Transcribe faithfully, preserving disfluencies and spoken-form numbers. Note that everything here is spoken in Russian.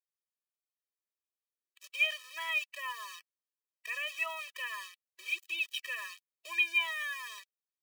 Дерзнайка, коровенка, лисичка, у меня!